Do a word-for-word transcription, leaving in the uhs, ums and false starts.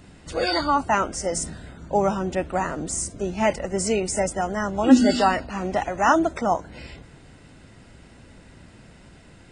Three and a half ounces or one hundred grams. The head of the zoo says they'll now monitor the giant panda around the clock